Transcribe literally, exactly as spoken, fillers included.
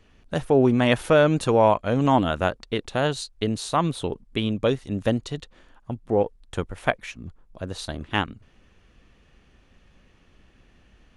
Therefore we may affirm to our own honour that it has in some sort been both invented and brought to perfection by the same hand.